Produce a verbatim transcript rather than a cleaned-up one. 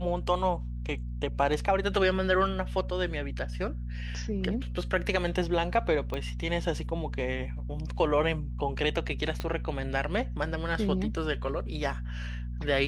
como un tono que te parezca. Ahorita te voy a mandar una foto de mi habitación, que Sí. pues prácticamente es blanca, pero pues si tienes así como que un color en concreto que quieras tú recomendarme, mándame unas Sí. fotitos del color y ya, de ahí